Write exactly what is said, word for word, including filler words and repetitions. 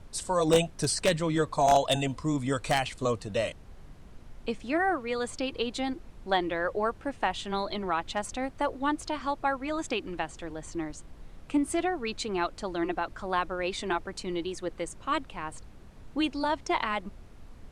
for a link to schedule your call and improve your cash flow today. If you're a real estate agent, lender, or professional in Rochester that wants to help our real estate investor listeners, consider reaching out to learn about collaboration opportunities with this podcast. We'd love to add